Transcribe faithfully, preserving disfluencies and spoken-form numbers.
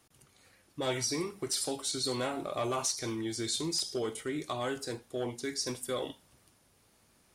Magazine, which focuses on Alaskan musicians, poetry, art and politics and film.